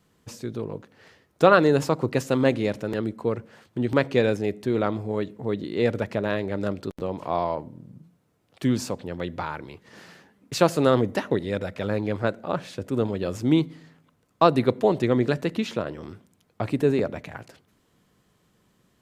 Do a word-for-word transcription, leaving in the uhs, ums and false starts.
dolog. Talán én ezt akkor kezdtem megérteni, amikor mondjuk megkérdeznéd tőlem, hogy, hogy érdekel-e engem, nem tudom, a tűlszoknya vagy bármi. És azt mondanám, hogy dehogy érdekel engem, hát azt se tudom, hogy az mi, addig a pontig, amíg lett egy kislányom, akit ez érdekelt.